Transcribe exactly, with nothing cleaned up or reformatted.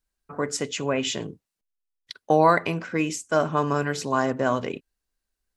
awkward situation or increase the homeowner's liability.